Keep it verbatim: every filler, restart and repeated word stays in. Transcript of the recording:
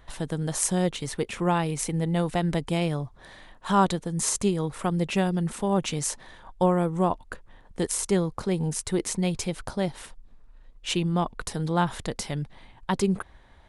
tougher than the surges which rise in the November gale, harder than steel from the German forges, or a rock that still clings to its native cliff. She mocked and laughed at him, adding,